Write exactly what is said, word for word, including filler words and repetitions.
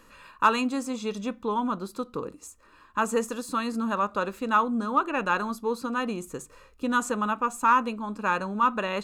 além de exigir diploma dos tutores. As restrições no relatório final não agradaram os bolsonaristas, que na semana passada encontraram uma brecha